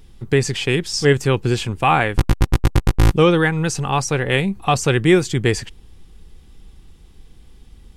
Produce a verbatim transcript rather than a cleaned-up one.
Basic shapes, Wavetail position five. Lower the randomness on oscillator A. Oscillator B, let's do basic